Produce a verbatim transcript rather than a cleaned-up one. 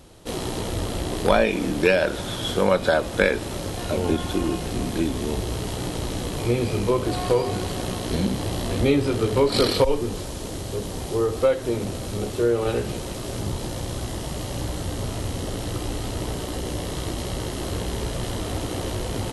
Why is there so much affect of oh. this to this room? It means the book is potent. Hmm? It means that the books are potent, that we're affecting material energy.